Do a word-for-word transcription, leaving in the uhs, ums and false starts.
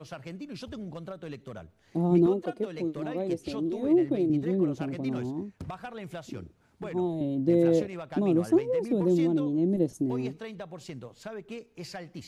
los argentinos, yo tengo un contrato electoral. Oh, Mi no, contrato electoral que yo tuve en el veintitrés con los argentinos es bajar la inflación. Bueno, la inflación iba camino al veinte mil por ciento, hoy es treinta por ciento. ¿Sabe qué? Es altísimo.